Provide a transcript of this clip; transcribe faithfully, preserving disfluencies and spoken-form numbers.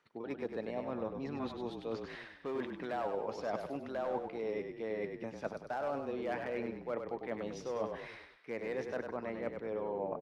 descubrí que teníamos los mismos gustos, fue el clavo, o sea, fue un clavo que, que, que ensartaron de viaje en mi cuerpo que me hizo querer estar con ella, pero